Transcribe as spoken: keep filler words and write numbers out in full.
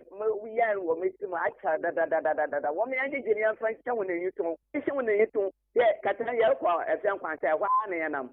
we are or make him I da da da da da da. One man did you find someone in you to, someone in you to, yeah, Catania, as young Quanta, one and um.